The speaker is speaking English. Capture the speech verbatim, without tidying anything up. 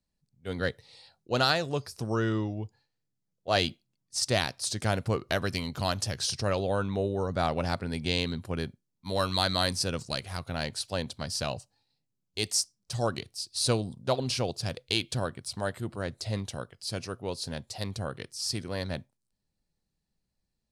Doing great. When I look through like stats to kind of put everything in context to try to learn more about what happened in the game and put it more in my mindset of like, how can I explain it to myself? It's targets. So Dalton Schultz had eight targets. Amari Cooper had ten targets. Cedric Wilson had ten targets. CeeDee Lamb had